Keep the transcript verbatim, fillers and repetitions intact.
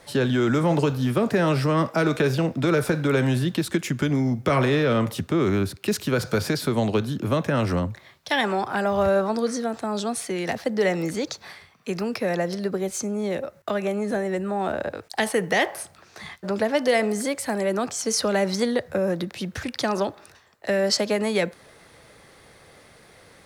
qui a lieu le vendredi vingt et un juin à l'occasion de la fête de la musique. Est-ce que tu peux nous parler un petit peu, euh, qu'est-ce qui va se passer ce vendredi vingt et un juin ? Carrément. Alors, euh, vendredi vingt et un juin, c'est la fête de la musique. Et donc, euh, la ville de Brétigny euh, organise un événement euh, à cette date. Donc, la fête de la musique, c'est un événement qui se fait sur la ville euh, depuis plus de quinze ans. Euh, chaque année, il y a